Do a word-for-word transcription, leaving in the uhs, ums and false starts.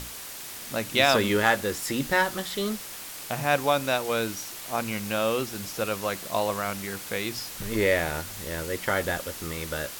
Like, yeah. So you had the C PAP machine? I had one that was on your nose instead of, like, all around your face. Yeah, yeah, they tried that with me, but